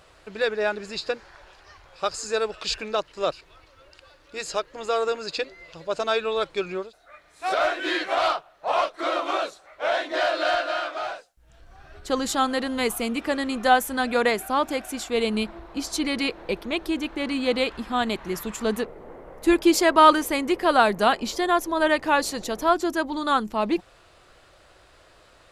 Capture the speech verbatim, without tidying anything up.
Bile bile yani bizi işten haksız yere bu kış gününde attılar. Biz hakkımızı aradığımız için vatan haini olarak görünüyoruz. Sendika hakkımız engellenemez. Çalışanların ve sendikanın iddiasına göre Saltex işvereni işçileri ekmek yedikleri yere ihanetle suçladı. Türk İş'e bağlı sendikalarda işten atmalara karşı Çatalca'da bulunan fabrik